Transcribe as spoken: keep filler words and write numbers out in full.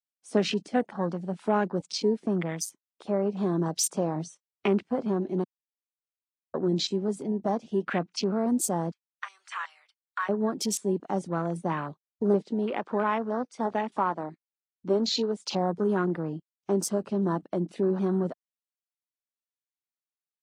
So she took hold of the frog with two fingers, carried him upstairs, and put him in a. But when she was in bed he crept to her and said, I am tired. I want to sleep as well as thou. Lift me up or I will tell thy father. Then she was terribly angry, and took him up and threw him with